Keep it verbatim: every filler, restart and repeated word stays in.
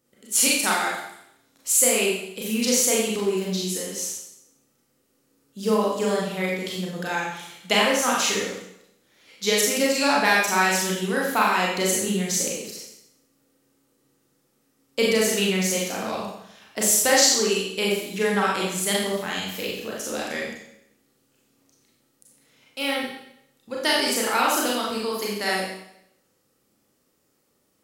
TikTok say, if you just say you believe in Jesus, you'll you'll inherit the kingdom of God. That is not true. Just because you got baptized when you were five doesn't mean you're saved. It doesn't mean you're saved at all. Especially if you're not exemplifying faith whatsoever. And with that being said, I also don't want people to think that